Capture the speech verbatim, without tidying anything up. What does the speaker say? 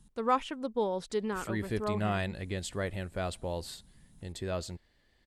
The rush of the Bulls did not overthrow him. three fifty-nine against right-hand fastballs in two thousand.